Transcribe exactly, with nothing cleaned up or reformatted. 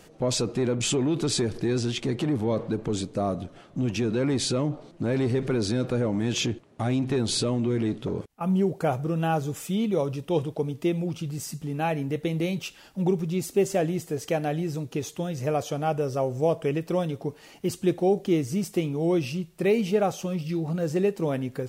possa ter absoluta certeza de que aquele voto depositado no dia da eleição, né, ele representa realmente a intenção do eleitor. Amilcar Brunazzo Filho, auditor do Comitê Multidisciplinar Independente, um grupo de especialistas que analisam questões relacionadas ao voto eletrônico, explicou que existem hoje três gerações de urnas eletrônicas.